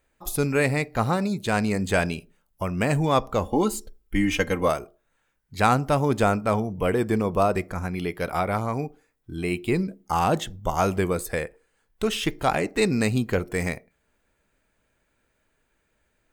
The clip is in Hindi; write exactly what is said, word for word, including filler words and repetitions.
आप सुन रहे हैं कहानी जानी अनजानी और मैं हूं आपका होस्ट पीयूष अग्रवाल। जानता हूं जानता हूं बड़े दिनों बाद एक कहानी लेकर आ रहा हूं, लेकिन आज बाल दिवस है तो शिकायतें नहीं करते हैं।